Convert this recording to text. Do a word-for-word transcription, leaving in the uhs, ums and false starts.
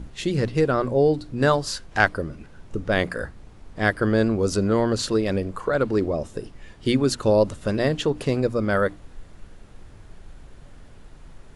She had hit on old Nels Ackerman, the banker. Ackerman was enormously and incredibly wealthy. He was called the financial king of America.